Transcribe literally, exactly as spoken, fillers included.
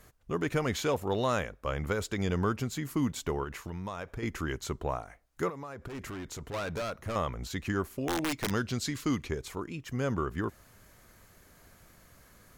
They're becoming self-reliant by investing in emergency food storage from My Patriot Supply. Go to my patriot supply dot com and secure four-week emergency food kits for each member of your